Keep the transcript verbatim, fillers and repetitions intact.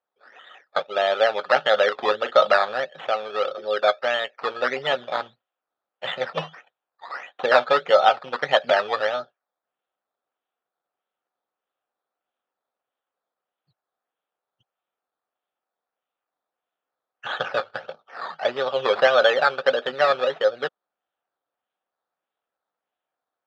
Hoặc là ra một góc nào đấy cuốn mấy quả bóng ấy, xong rồi ngồi đập ra cuốn lấy cái nhân ăn. Thì em có kiểu ăn một cái hạt bóng luôn phải không? Ấy nhưng mà không hiểu sao ở đấy ăn cái đấy thấy ngon vậy, kiểu không biết